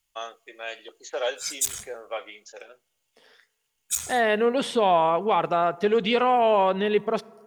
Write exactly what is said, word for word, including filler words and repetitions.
Anche meglio. Chi sarà il team che va a vincere? Eh, non lo so, guarda, te lo dirò nelle prossime